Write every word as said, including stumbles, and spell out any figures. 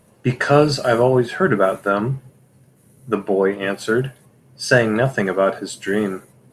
"Because I've always heard about them," the boy answered, saying nothing about his dream.